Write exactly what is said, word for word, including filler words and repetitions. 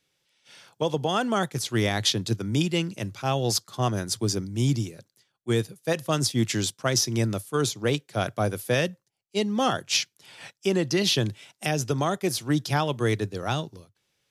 Well, the bond market's reaction to the meeting and Powell's comments was immediate, with Fed funds futures pricing in the first rate cut by the Fed in March. In addition, as the markets recalibrated their outlook,